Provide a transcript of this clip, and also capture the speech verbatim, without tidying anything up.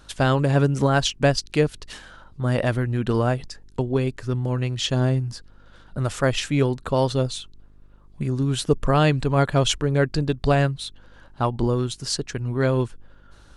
Found heaven's last best gift, my ever-new delight. Awake the morning shines, and the fresh field calls us. We lose the prime to mark how spring our tinted plants, how blows the citron grove.